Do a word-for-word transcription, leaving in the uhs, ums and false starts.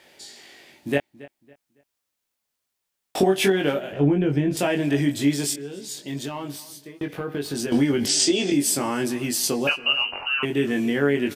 That, that, that, that portrait, a, a window of insight into who Jesus is. And John's stated purpose is that we would see these signs that he's selected and narrated